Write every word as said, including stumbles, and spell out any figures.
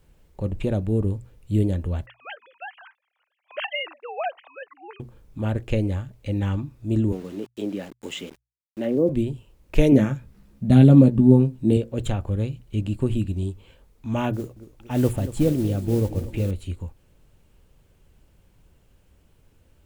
kod piero aboro yo nyandwat mar Kenya e nam miluongo ni Indian Ocean. Nairobi, Kenya, dala maduong' ne ochakore e giko higni mag aluf achiel mia aboro kod piero ochiko.